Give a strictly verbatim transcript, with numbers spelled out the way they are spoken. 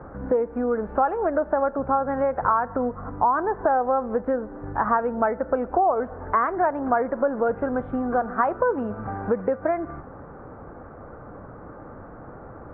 So if you are installing Windows Server two thousand eight R two on a server which is having multiple cores and running multiple virtual machines on Hyper-V with different